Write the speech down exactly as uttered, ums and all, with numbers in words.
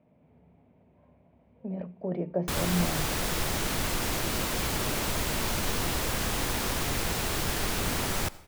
Меркурий гастроном.